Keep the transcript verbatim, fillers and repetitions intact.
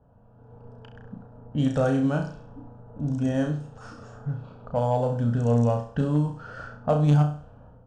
ई-टाइप में game call of duty world war to. अब यहाँ